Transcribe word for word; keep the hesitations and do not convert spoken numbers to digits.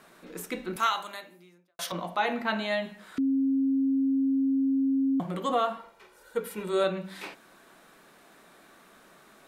Es gibt ein paar Abonnenten, die sind ja schon auf beiden Kanälen noch mit rüber hüpfen würden.